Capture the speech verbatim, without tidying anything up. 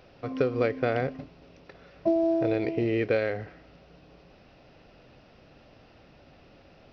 octave like that, and an E there.